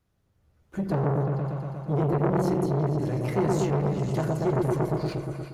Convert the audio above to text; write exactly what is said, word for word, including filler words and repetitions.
Plus tard, il est à l'initiative de la création du quartier de Fourche.